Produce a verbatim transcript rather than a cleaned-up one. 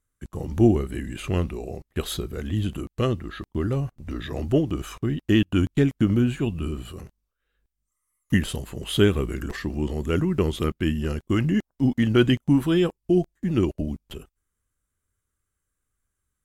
Et quand Beau avait eu soin de remplir sa valise de pain, de chocolat, de jambon, de fruits et de quelques mesures de vin, ils s'enfoncèrent avec leurs chevaux andalous dans un pays inconnu où ils ne découvrirent aucune route.